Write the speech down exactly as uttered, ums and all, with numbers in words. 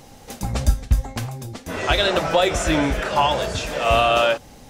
I got into bikes in college. Uh,